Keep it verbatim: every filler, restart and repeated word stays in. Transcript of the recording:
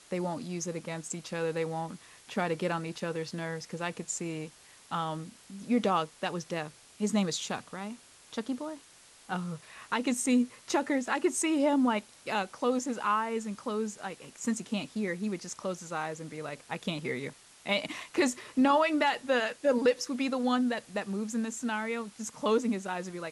they won't use it against each other. They won't try to get on each other's nerves. Because I could see um, your dog that was deaf. His name is Chuck, right? Chucky boy? Oh, I could see Chuckers. I could see him like uh, close his eyes and close, like, since he can't hear, he would just close his eyes and be like, I can't hear you. Because knowing that the, the lips would be the one that, that moves in this scenario, just closing his eyes would be like,